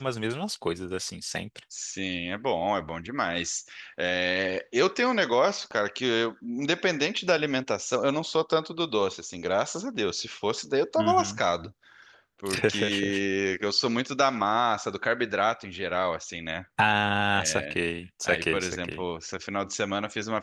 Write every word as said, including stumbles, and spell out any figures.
as mesmas coisas, assim, sempre. Sim, é bom, é bom demais. É, eu tenho um negócio, cara, que eu- independente da alimentação, eu não sou tanto do doce, assim, graças a Deus. Se fosse, daí eu tava Uhum. lascado. Porque eu sou muito da massa, do carboidrato em geral, assim, né? Ah, saquei, Aí, saquei, por saquei. exemplo, esse final de semana eu fiz uma